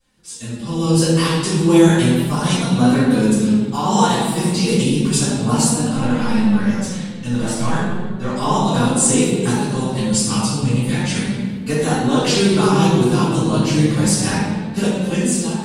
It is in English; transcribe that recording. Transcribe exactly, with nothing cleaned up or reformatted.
And polos, activewear, and fine leather goods, all at fifty to eighty percent less than other high-end brands. And the best part, they're all about safe, ethical, and responsible manufacturing. Get that luxury vibe without the luxury price tag. Hit up Quince dot com.